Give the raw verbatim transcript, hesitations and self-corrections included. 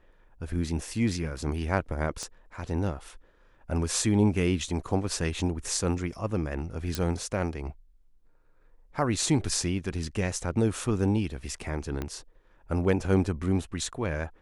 of whose enthusiasm he had perhaps had enough, and was soon engaged in conversation with sundry other men of his own standing. Harry soon perceived that his guest had no further need of his countenance, and went home to Bloomsbury Square